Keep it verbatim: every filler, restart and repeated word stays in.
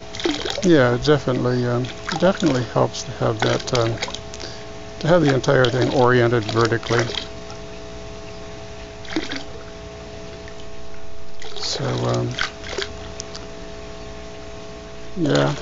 yeah, it definitely, um, definitely helps to have that, um, to have the entire thing oriented vertically. So, um, yeah,